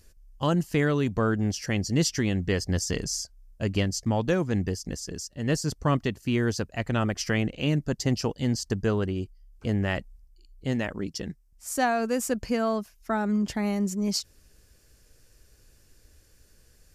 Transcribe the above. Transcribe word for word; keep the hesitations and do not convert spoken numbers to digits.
unfairly burdens Transnistrian businesses against Moldovan businesses. And this has prompted fears of economic strain and potential instability in that in that region. So this appeal from Transnistria